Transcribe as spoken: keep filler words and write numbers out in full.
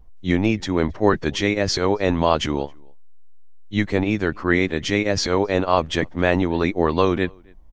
you need to import the JSON module. You can either create a JSON object manually or load it,